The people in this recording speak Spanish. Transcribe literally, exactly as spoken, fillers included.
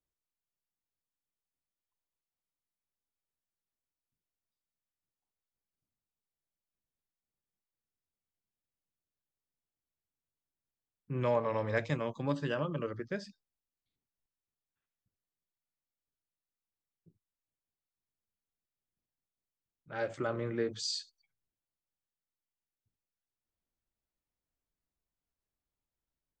No, no, no, mira que no. ¿Cómo se llama? ¿Me lo repites? Ah, Flaming Lips.